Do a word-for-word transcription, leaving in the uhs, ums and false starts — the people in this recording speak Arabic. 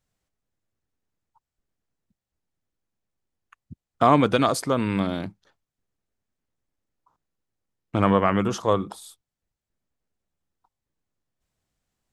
اه، ما ده انا اصلا آه، انا ما بعملوش خالص.